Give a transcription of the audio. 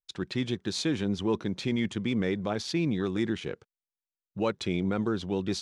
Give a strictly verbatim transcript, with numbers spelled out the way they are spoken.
Strategic decisions will continue to be made by senior leadership. What team members will decide